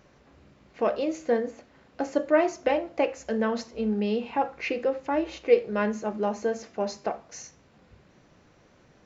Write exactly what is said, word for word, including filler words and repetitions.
For instance, a surprise bank tax announced in May helped trigger five straight months of losses for stocks